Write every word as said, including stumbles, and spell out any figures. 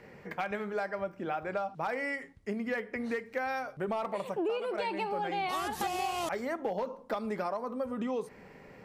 खाने में मिलाकर मत खिला देना भाई, इनकी एक्टिंग देख के बीमार पड़ सकता है। तो नहीं ये बहुत कम दिखा रहा हूँ मैं तुम्हें वीडियोस।